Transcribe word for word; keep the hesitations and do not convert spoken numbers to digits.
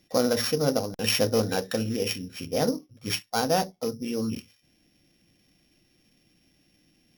Quan la seva dona s'adona que li és infidel, dispara el violí.